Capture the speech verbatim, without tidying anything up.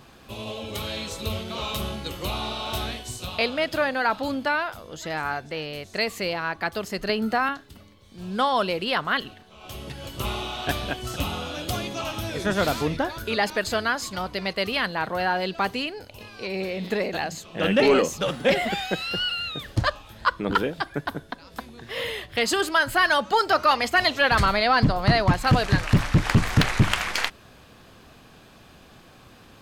El metro en hora punta, o sea, de trece a catorce treinta, no olería mal. ¿Eso es hora punta? Y las personas no te meterían la rueda del patín eh, entre las... ¿Dónde? ¿Dónde? No sé. jesús manzano punto com está en el programa. Me levanto, me da igual, salgo de plano.